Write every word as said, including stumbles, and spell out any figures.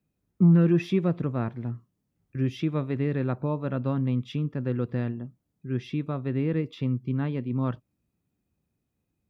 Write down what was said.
Non riusciva a trovarla. Riusciva a vedere la povera donna incinta dell'hotel. Riusciva a vedere centinaia di morti.